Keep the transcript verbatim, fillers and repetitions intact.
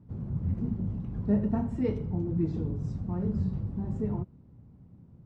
That's it on the visuals, right? That's it on.